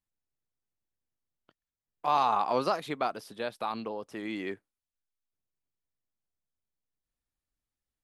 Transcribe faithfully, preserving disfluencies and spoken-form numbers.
Ah, I was actually about to suggest Andor to you.